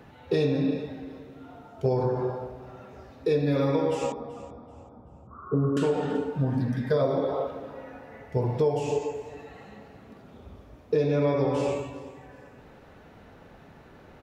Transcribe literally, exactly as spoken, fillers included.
N por N a la dos, ocho multiplicado por dos N a la dos